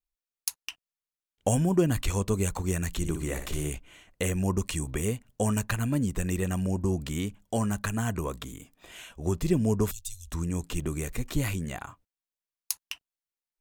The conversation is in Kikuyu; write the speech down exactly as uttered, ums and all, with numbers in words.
O mundu ena kihoto gya kugĩa na kindu giake, e mundu kiumbe ona kana manyitanĩire na mundu ũngĩ ona kana andu angĩ. Gũtirĩ mundu ũbatiĩ gũtunywo kindu giake kĩa hinya.